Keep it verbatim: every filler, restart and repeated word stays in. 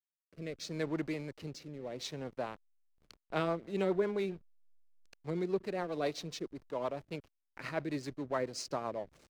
connection, there would have been the continuation of that. Um, you know, when we when we look at our relationship with God, I think a habit is a good way to start off.